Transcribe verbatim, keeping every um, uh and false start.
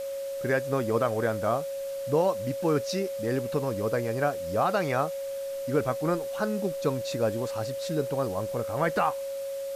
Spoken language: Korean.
그래야지 너 여당 오래 한다. 너 밑보였지? 내일부터 너 여당이 아니라 야당이야. 이걸 바꾸는 환국 정치 가지고 사십칠 년 동안 왕권을 강화했다.